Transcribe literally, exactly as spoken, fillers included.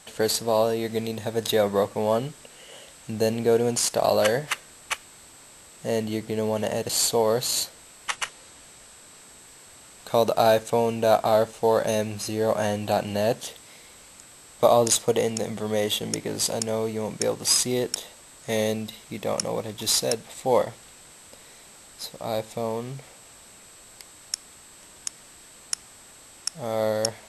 First of all, you're going to need to have a jailbroken one, and then go to installer, and you're going to want to add a source called iphone dot r four m zero n dot net, but I'll just put it in the information because I know you won't be able to see it and you don't know what I just said before. So iPhone R